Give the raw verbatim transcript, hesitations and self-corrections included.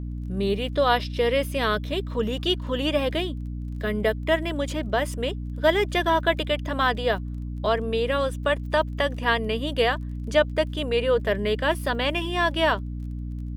मेरी तो आश्चर्य से आँखें खुली की खुली रह गईं। कंडक्टर ने मुझे बस में गलत जगह का टिकट थमा दिया और मेरा उस पर तब तक ध्यान नहीं गया जब तक कि मेरे उतरने का समय नहीं आ गया।